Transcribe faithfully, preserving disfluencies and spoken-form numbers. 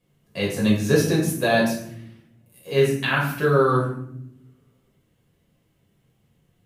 It's an existence that is after